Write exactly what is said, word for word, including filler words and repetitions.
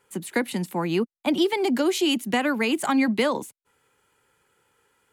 subscriptions for you, and even negotiates better rates on your bills.